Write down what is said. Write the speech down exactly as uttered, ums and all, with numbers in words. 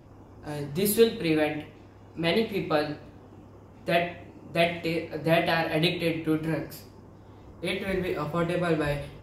Uh, this will prevent many people that that that are addicted to drugs. It will be affordable by